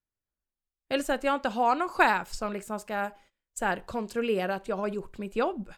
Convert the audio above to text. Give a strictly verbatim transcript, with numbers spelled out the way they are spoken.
Eller så att jag inte har någon chef som liksom ska så här, kontrollera att jag har gjort mitt jobb.